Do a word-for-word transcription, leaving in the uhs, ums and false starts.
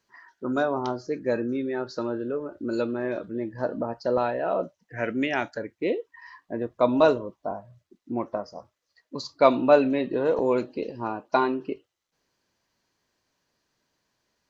तो मैं वहां से गर्मी में, आप समझ लो, मतलब मैं अपने घर बाहर चला आया और घर में आकर के जो कंबल होता है मोटा सा, उस कंबल में जो है ओढ़ के, हाँ तान के।